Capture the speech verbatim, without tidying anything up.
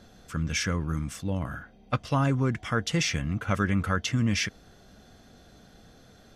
from the showroom floor. A plywood partition covered in cartoonish